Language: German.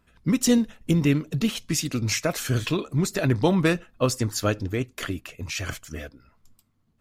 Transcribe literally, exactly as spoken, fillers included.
Mitten in dem dicht besiedelten Stadtviertel musste eine Bombe aus dem Zweiten Weltkrieg entschärft werden.